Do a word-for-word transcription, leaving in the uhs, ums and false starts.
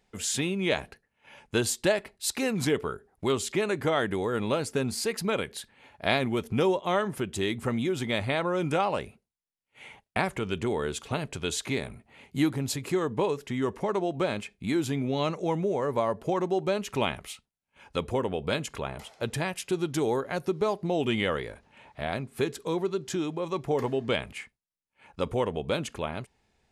I've seen yet. The STEC Skin Zipper will skin a car door in less than six minutes and with no arm fatigue from using a hammer and dolly. After the door is clamped to the skin, you can secure both to your portable bench using one or more of our portable bench clamps. The portable bench clamps attach to the door at the belt molding area and fits over the tube of the portable bench. The portable bench clamps